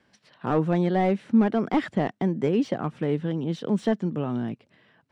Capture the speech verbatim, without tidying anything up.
Hou van je lijf, maar dan echt hè. En deze aflevering is ontzettend belangrijk.